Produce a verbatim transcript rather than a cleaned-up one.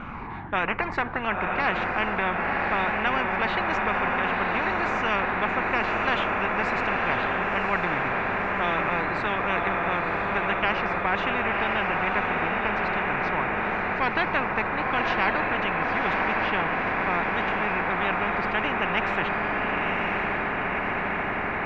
uh, return something onto cache, and uh, uh, now I'm flushing this buffer cache, but during this uh, buffer cache flush, the, the system crashed. And what do we do? Uh, uh, so uh, if, uh, the, the cache is partially written and the data could be inconsistent and so on. For that, a technique called shadow paging is used, which uh, uh, which we, uh, we are going to study in the next session.